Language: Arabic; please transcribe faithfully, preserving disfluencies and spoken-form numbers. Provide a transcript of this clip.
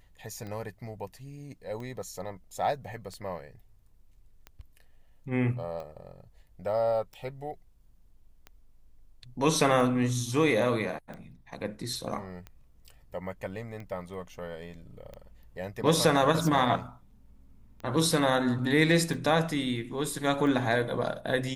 تحس ان هو رتمه بطيء قوي، بس انا ساعات بحب اسمعه يعني. امم آه ده تحبه؟ بص انا مش ذوقي قوي يعني الحاجات دي الصراحه. مم. طب ما تكلمني انت عن ذوقك شويه، ايه ال... يعني انت بص مثلا انا بتحب تسمع ايه؟ بسمع بص انا البلاي ليست بتاعتي بص فيها كل حاجه بقى،